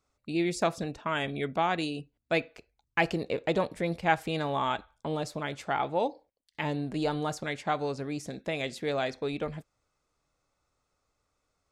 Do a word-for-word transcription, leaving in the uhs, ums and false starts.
You give yourself some time. Your body, like I can, I don't drink caffeine a lot unless when I travel. And the unless when I travel is a recent thing. I just realized, well, you don't have